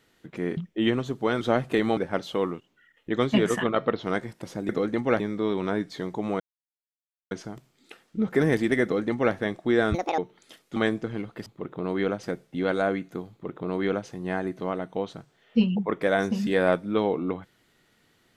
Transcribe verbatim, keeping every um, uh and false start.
Porque ellos no se pueden, sabes que hay momentos de dejar solos. Yo considero que una Exacto. persona que está saliendo todo el tiempo saliendo de una adicción como esa, no es que necesite que todo el tiempo la estén cuidando, pero hay momentos en los que porque uno viola, se activa el hábito, porque uno vio la señal y toda la cosa, o Sí, porque la sí, ansiedad lo, lo